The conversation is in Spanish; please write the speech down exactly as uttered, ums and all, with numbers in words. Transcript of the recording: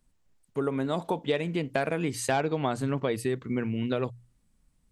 por lo menos copiar e intentar realizar como hacen los países de primer mundo a los